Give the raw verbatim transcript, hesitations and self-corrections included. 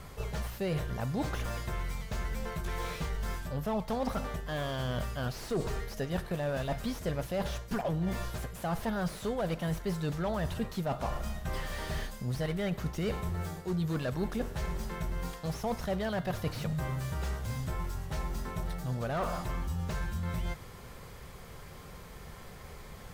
on fait la boucle, on va entendre un, un saut. C'est-à-dire que la, la piste, elle va faire ça va faire un saut avec un espèce de blanc, un truc qui va pas. Vous allez bien écouter, au niveau de la boucle, on sent très bien l'imperfection. Donc voilà.